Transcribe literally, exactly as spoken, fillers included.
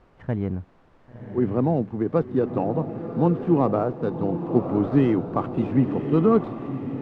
israélienne. Oui, vraiment, on ne pouvait pas s'y attendre. Mansour Abbas a donc proposé au parti juif orthodoxe